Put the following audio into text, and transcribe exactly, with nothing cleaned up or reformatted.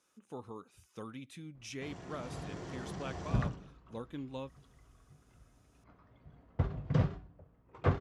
For her thirty-two J breast and fierce black bob, Larkin loved